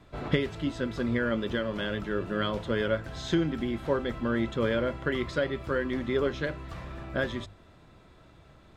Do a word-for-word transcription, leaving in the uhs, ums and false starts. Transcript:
Hey, it's Keith Simpson here. I'm the General Manager of Norel Toyota, soon to be Fort McMurray Toyota. Pretty excited for our new dealership. As you've